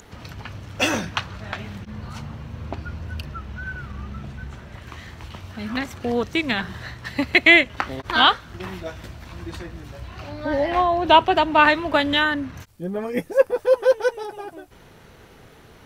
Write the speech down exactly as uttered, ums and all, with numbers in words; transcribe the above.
Nice puting ah. Ha? Ganda. Ang design nila. Oo, dapat ang bahay mo ganyan. Yun naman isa.